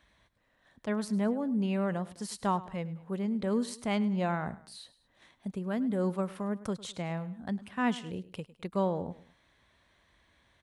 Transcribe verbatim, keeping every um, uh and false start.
There was no one near enough to stop him within those ten yards, and he went over for a touchdown and casually kicked the goal.